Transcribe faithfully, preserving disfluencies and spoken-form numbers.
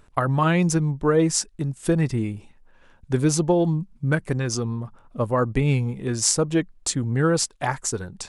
Our minds embrace infinity. The visible mechanism of our being is subject to merest accident.